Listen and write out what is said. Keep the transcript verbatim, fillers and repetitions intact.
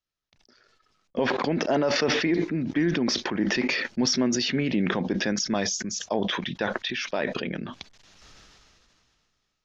Aufgrund einer verfehlten Bildungspolitik muss man sich Medienkompetenz meistens autodidaktisch beibringen.